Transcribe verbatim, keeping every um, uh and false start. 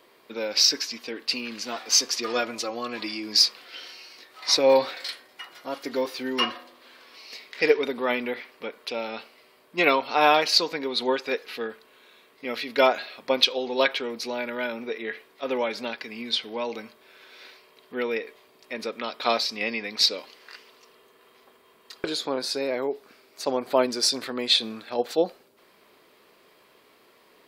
the sixty thirteens, not the sixty elevens I wanted to use. So I'll have to go through and hit it with a grinder, but uh, you know, I, I still think it was worth it for, you know, if you've got a bunch of old electrodes lying around that you're otherwise not going to use for welding. Really, it ends up not costing you anything. So I just want to say I hope someone finds this information helpful.